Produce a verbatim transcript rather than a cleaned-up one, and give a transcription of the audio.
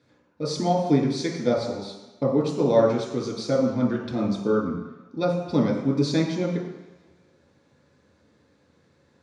A small fleet of six vessels, of which the largest was of seven hundred tons burden, left Plymouth with the sanction of